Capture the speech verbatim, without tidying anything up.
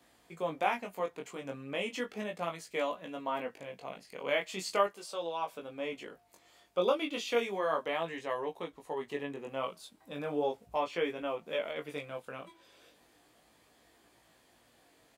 You're going back and forth between the major pentatonic scale and the minor pentatonic scale. We actually start the solo off in the major. But let me just show you where our boundaries are real quick before we get into the notes. And then we'll I'll show you the note, everything note for note.